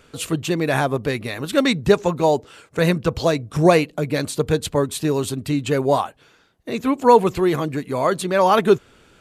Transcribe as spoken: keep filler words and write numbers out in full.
for Jimmy to have a big game. It's going to be difficult for him to play great against the Pittsburgh Steelers and T J Watt. And he threw for over three hundred yards. He made a lot of good